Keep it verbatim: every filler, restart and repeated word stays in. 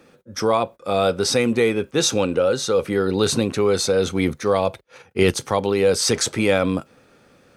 drop uh, the same day that this one does. So if you're listening to us as we've dropped, it's probably a six p.m.